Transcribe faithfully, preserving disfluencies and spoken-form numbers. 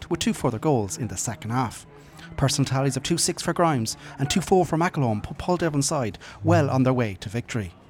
with two further goals in the second half. Personal tallies of two six for Grimes and two four for McElhone put Paul Devlin's side well on their way to victory.